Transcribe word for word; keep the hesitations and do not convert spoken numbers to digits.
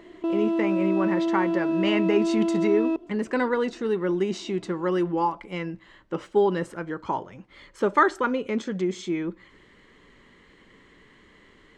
anything anyone has tried to mandate you to do. And it's going to really truly release you to really walk in the fullness of your calling. So first, let me introduce you